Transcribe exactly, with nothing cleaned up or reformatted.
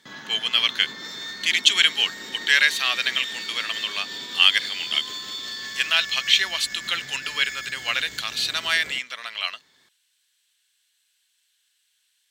പോകുന്നവർക്ക് തിരിച്ചു വരുമ്പോൾ ഒട്ടേറെ സാധനങ്ങൾ കൊണ്ടുവരണമെന്നുള്ള ആഗ്രഹമുണ്ടാകും. എന്നാൽ ഭക്ഷ്യവസ്തുക്കൾ കൊണ്ടുവരുന്നതിന് വളരെ കർശനമായ നിയന്ത്രണങ്ങളാണ്